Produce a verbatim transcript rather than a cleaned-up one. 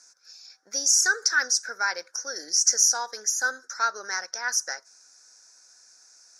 These sometimes provided clues to solving some problematic aspect